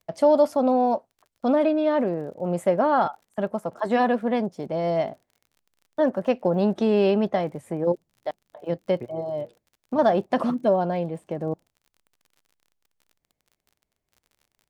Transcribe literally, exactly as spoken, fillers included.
ちょうどその隣にあるお店が、それこそカジュアルフレンチで、なんか結構人気みたいですよって言ってて、まだ行ったことはないんですけど、